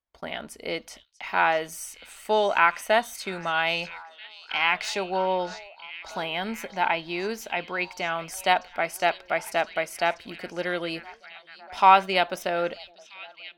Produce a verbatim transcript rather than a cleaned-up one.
plans. It has full access to my actual plans that I use. I break down step by step by step by step. You could literally pause the episode,